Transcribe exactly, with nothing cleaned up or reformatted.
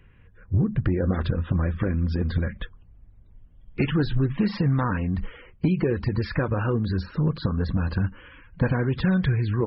would be a matter for my friend's intellect. It was with this in mind, eager to discover Holmes's thoughts on this matter, that I returned to his room.